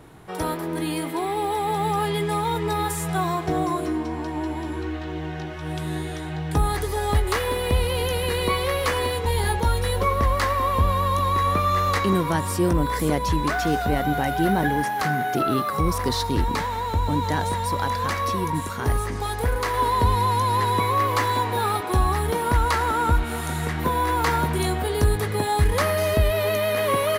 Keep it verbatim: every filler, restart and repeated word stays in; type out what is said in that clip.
Так привольно нас с тобою Innovation und Kreativität werden bei gemalos punkt de großgeschrieben und das zu attraktiven Preisen.